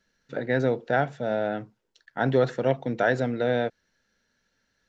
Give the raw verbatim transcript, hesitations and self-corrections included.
في اجازه وبتاع، فعندي وقت فراغ كنت عايز املاه